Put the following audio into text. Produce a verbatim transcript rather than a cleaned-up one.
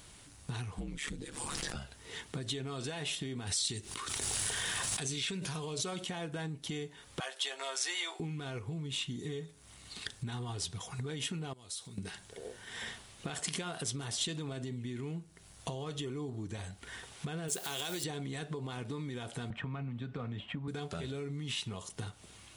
مرحوم شده بود و جنازهش توی مسجد بود. از ایشون تقاضا کردن که بر جنازه اون مرحوم شیعه نماز بخونه و ایشون نماز خوندن. وقتی که از مسجد اومدیم بیرون آقا جلو بودن، من از عقب جمعیت با مردم میرفتم چون من اونجا دانشجو بودم، خیلی رو میشناختم.